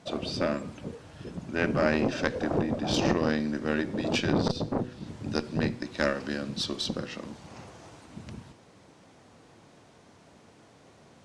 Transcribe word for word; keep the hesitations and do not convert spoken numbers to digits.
of sand, thereby effectively destroying the very beaches that make the Caribbean so special.